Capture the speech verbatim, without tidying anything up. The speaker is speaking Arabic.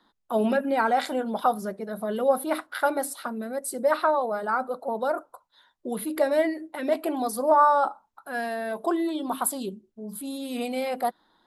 او مبني على اخر المحافظه كده، فاللي هو فيه خمس حمامات سباحه والعاب اكوا بارك، وفي كمان اماكن مزروعه آه، كل المحاصيل، وفي هناك